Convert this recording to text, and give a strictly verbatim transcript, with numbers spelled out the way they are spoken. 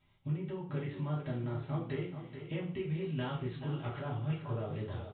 ᱩᱱᱤ ᱫᱚ ᱠᱟᱨᱤᱥᱢᱟ ᱛᱟᱱᱱᱟ ᱥᱟᱶᱛᱮ ᱮᱢ ᱴᱤ ᱵᱷᱤ ᱞᱟᱵᱷ ᱥᱠᱩᱞ ᱟᱠᱷᱲᱟ ᱦᱚᱸᱭ ᱠᱚᱨᱟᱣ ᱞᱮᱫᱟ᱾